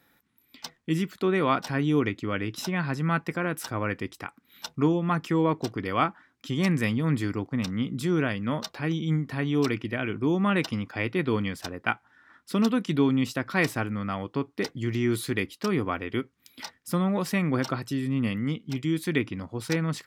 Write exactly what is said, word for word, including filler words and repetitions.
エジプトでは太陽暦は歴史が始まってから使われてきた。ローマ共和国では紀元前よんじゅうろくねんに従来の太陰太陽暦であるローマ暦に変えて導入された。その時導入したカエサルの名を取ってユリウス暦と呼ばれる。その後せんごひゃくはちじゅうにねんにユリウス暦の補正の仕